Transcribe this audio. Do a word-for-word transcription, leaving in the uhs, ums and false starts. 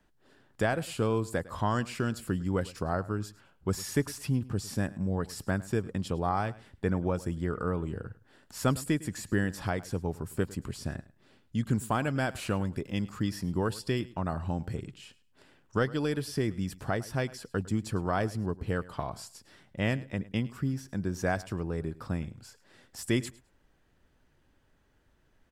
Data shows that car insurance for U S drivers was sixteen percent more expensive in July than it was a year earlier. Some states experienced hikes of over fifty percent. You can find a map showing the increase in your state on our homepage. Regulators say these price hikes are due to rising repair costs and an increase in disaster-related claims. States